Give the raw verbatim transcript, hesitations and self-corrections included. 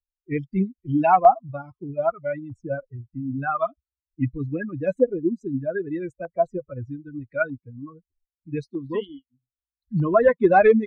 el Team Lava va a jugar, va a iniciar el Team Lava, y pues bueno, ya se reducen, ya debería de estar casi apareciendo M K D I K en uno de estos dos. Sí. No vaya a quedar M